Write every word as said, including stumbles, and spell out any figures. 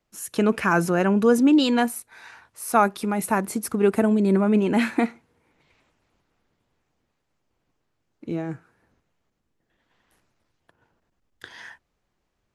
que no caso eram duas meninas, só que mais tarde se descobriu que era um menino e uma menina. Yeah.